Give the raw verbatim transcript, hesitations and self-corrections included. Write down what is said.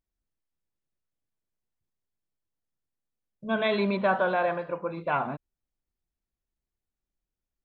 Non è limitato all'area metropolitana.